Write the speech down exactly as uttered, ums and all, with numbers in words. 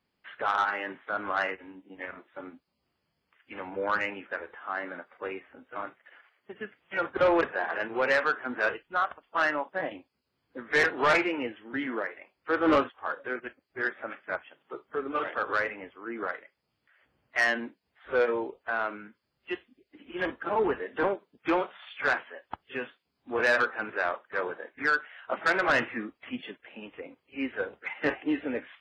sky and sunlight and, you know, some, you know, morning. You've got a time and a place and so on. So just, you know, go with that. And whatever comes out, it's not the final thing. Very, writing is rewriting, for the most part. There's, a, there's some exceptions, but for the most right. part, writing is rewriting. And so um, just, you know, go with it. Don't don't stress it. Just whatever comes out, go with it. You're a friend of mine who teaches painting. He's a he's an